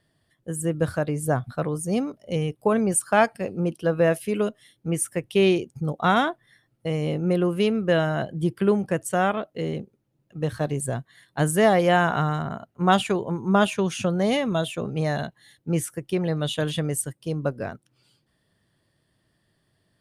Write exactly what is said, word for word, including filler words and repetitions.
זה בחריזה, חרוזים, כל משחק מתלווה, אפילו משחקי תנועה, מלווים בדקלום קצר בחריזה. אז זה היה משהו, משהו שונה, משהו מהמשחקים למשל שמשחקים בגן.